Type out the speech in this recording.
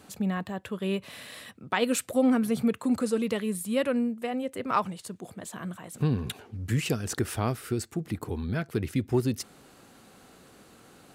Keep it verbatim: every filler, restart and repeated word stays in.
Aminata Touré beigesprungen, haben sich mit Kuhnke solidarisiert und werden jetzt eben auch nicht zur Buchmesse anreisen. Hm, Bücher als Gefahr fürs Publikum. Merkwürdig, wie positioniert